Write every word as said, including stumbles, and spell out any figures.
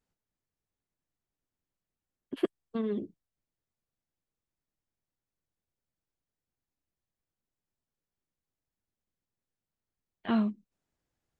Ừ. Ờ.